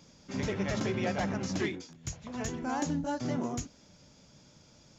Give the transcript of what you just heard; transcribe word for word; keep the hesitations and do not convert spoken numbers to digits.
You take a catch baby out back on the street. You have to drive and but they won't.